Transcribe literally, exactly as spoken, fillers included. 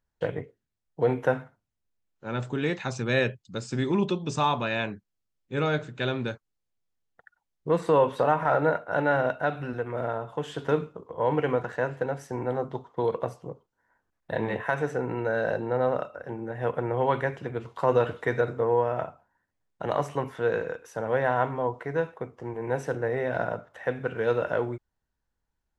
شري. وانت؟ انا في كلية حاسبات، بس بيقولوا طب صعبة يعني. ايه رأيك في الكلام ده؟ بص، هو بصراحة أنا أنا قبل ما أخش طب عمري ما تخيلت نفسي إن أنا دكتور أصلا. يعني مم. حاسس إن إن أنا إن هو إن هو جاتلي بالقدر كده، اللي هو أنا أصلا في ثانوية عامة وكده كنت من الناس اللي هي بتحب الرياضة قوي.